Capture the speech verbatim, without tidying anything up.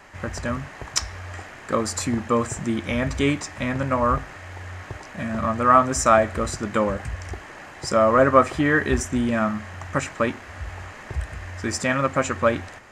redstone. Goes to both the AND gate and the NOR, and on the around this side goes to the door. So right above here is the um, pressure plate. So you stand on the pressure plate,